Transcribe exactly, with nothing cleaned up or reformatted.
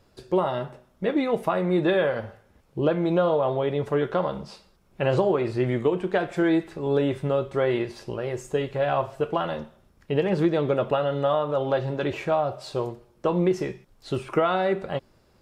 plant, maybe you'll find me there. Let me know, I'm waiting for your comments. And as always, if you go to capture it, leave no trace. Let's take care of the planet. In the next video I'm gonna plan another legendary shot, so don't miss it. Subscribe and